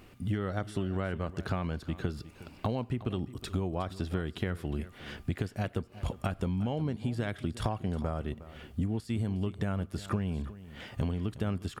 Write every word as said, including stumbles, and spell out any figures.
You're absolutely right about the comments, because I want people to to go watch this very carefully, because at the at the moment he's actually talking about it, you will see him look down at the screen, and when he looks down at the screen,